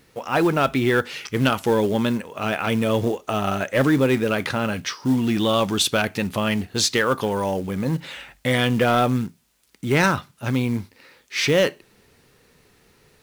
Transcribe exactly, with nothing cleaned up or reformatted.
I would not be here if not for a woman. I, I know uh, everybody that I kind of truly love, respect, and find hysterical are all women. And um, yeah, I mean, shit.